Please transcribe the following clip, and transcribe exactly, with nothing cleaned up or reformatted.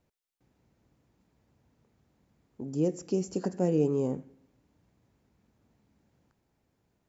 детские стихотворения